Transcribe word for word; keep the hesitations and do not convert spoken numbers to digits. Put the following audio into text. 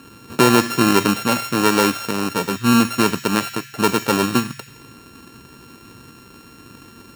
quality of international relations or the unity of a domestic political elite.